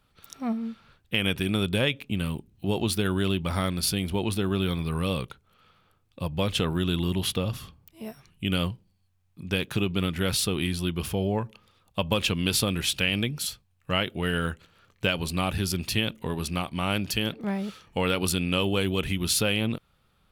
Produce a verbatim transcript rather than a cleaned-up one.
Mm-hmm. And at the end of the day, you know, what was there really behind the scenes? What was there really under the rug? A bunch of really little stuff. Yeah. You know, that could have been addressed so easily before. A bunch of misunderstandings, right, where that was not his intent or it was not my intent. Right. Or that was in no way what he was saying.